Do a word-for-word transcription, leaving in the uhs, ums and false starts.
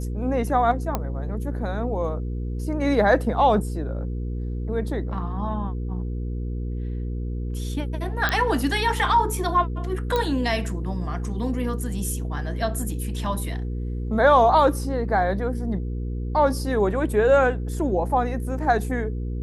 内向外向没关系，我觉得可能我心底里还是挺傲气的，因为这个。哦，天呐，哎，我觉得要是傲气的话，不是更应该主动吗？主动追求自己喜欢的，要自己去挑选。没有傲气，感觉就是你傲气，我就会觉得是我放低姿态去